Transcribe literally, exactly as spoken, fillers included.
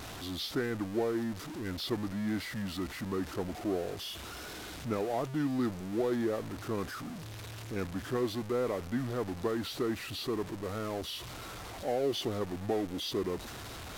is a standard wave and some of the issues that you may come across. Now, I do live way out in the country, and because of that, I do have a base station set up at the house. I also have a mobile set up